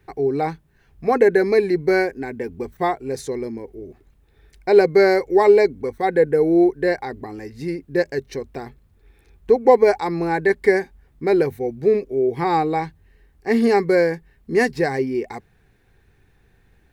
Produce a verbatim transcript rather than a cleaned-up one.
o la, mɔɖeɖe meli be naɖe gbeƒã le sɔleme o. Ele be woalé gbeƒãɖeɖewo ɖe agbalẽ dzi ɖe etsɔ ta. Togbɔ be ame aɖeke mele vɔ bum o hã la, ehiã be míadze ayi